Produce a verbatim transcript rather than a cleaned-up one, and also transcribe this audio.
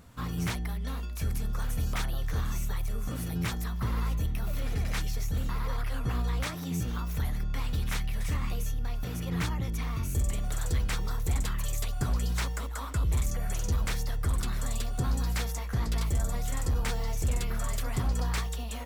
Bodies like a nun, two-tone clocks like Bonnie and Clyde. Slide through roofs like Uptown Girl. I think I'm feeling graciously. Walk around like what you see. I'm fly like a bag in Tokyo track. They see my face, get a heart attack. Sipping blood like I'm a vampire. Taste like codeine, coco, coco. Masquerade, now what's the coke? I'm playing blunt like just that clap back. Feel like Drago where I scare and cry for help, but I can't hear.